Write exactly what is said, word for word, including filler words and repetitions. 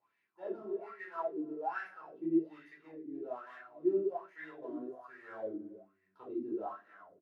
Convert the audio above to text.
Then you know the last opportunity to get you the you don't feel on to um to lead to the